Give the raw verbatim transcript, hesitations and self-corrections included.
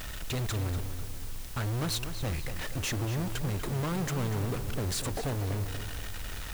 Gentlemen, I must beg that you will not make my drawing room a place for quarrelling.